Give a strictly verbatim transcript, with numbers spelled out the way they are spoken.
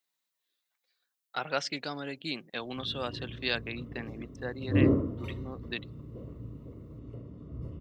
Argazki-kamerekin egun osoa selfieak egiten ibiltzeari ere turismo deritzo.